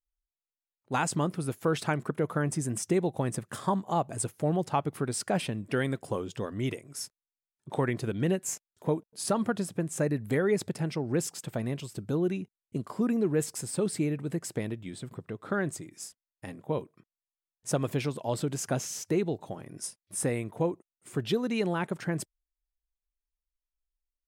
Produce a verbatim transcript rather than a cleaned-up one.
Last month was the first time cryptocurrencies and stablecoins have come up as a formal topic for discussion during the closed-door meetings. According to the minutes, quote, some participants cited various potential risks to financial stability, including the risks associated with expanded use of cryptocurrencies, end quote. Some officials also discussed stablecoins, saying, quote, fragility and lack of transparency